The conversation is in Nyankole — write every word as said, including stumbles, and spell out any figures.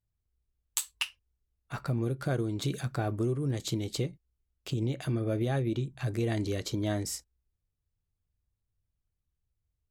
Akamuri karungi aka bururu na kinekye kiine amababi abiri ag'erangi ya kinyaatsi.